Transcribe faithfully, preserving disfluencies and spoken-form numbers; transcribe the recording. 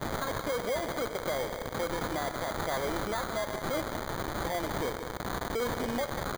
I still was difficult for this madcap fellow. It's not that this kind of kid. There's been much